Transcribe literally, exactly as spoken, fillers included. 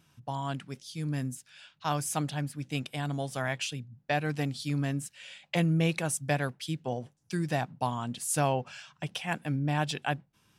bond with humans, how sometimes we think animals are actually better than humans and make us better people through that bond. So I can't imagine, I,